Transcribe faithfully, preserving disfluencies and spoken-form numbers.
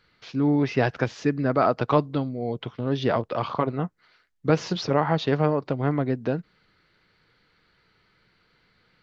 فلوس، يا هتكسبنا بقى تقدم وتكنولوجيا او تأخرنا. بس بصراحة شايفها نقطة مهمة جدا.